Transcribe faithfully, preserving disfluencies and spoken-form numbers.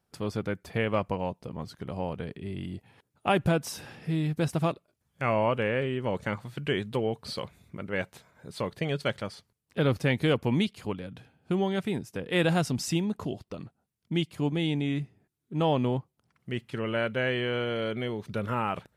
för att sätta i tv-apparater. Man skulle ha det i iPads i bästa fall. Ja, det var kanske för dyrt då också. Men du vet, saker och ting utvecklas. Eller tänker jag på mikro L E D. Hur många finns det? Är det här som SIM-korten? Mikro, mini, nano? Mikro L E D är ju nog den här